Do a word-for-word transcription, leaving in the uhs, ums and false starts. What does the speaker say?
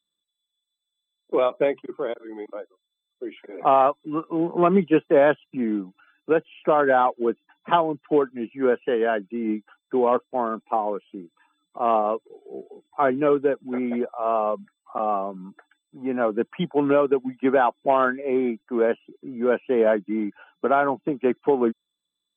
Well, thank you for having me, Michael. Appreciate it. Uh, l- let me just ask you, let's start out with how important is U S A I D to our foreign policy? Uh, I know that we, uh, um, you know, that people know that we give out foreign aid to U S A I D, but I don't think they fully